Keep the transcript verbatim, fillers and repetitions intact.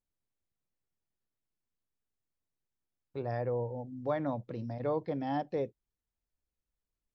Claro, bueno, primero que nada te,